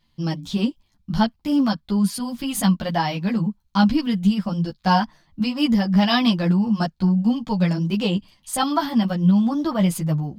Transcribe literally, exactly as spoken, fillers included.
ಮಧ್ಯೆ, ಭಕ್ತಿ ಮತ್ತು ಸೂಫಿ ಸಂಪ್ರದಾಯಗಳು ಅಭಿವೃದ್ಧಿ ಹೊಂದುತ್ತಾ ವಿವಿಧ ಘರಾಣೆಗಳು ಮತ್ತು ಗುಂಪುಗಳೊಂದಿಗೆ ಸಂವಹನವನ್ನು ಮುಂದುವರೆಸಿದವು.